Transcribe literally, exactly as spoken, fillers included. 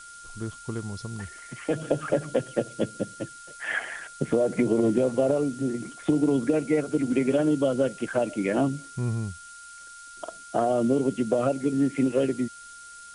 خدای خپل موسم دی سواد کې روزګار بهرحال څوک روزګار کې هغه د ګراني بازار کې خار کې ګرام ا نور چې بهر ګرځي سینغاړي